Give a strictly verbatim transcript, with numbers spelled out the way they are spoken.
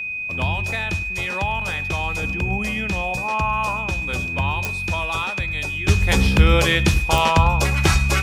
Don't get me wrong, I ain't gonna do you no harm. This bomb's for living and you can shoot it far.